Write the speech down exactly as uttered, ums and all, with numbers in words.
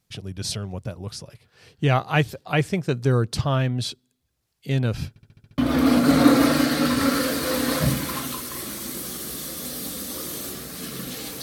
discern what that looks like. Yeah, I th- I think that there are times in a f-